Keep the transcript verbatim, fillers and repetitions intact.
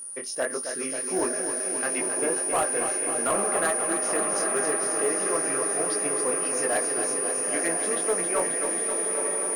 It's that looks really cool, and the best part is, now you can activate settings widgets directly onto your home screen for easy access. You can choose from any of